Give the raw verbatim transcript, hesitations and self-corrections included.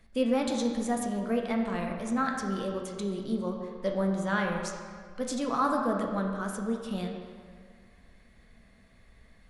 The advantage of possessing a great empire is not to be able to do the evil that one desires, but to do all the good that one possibly can.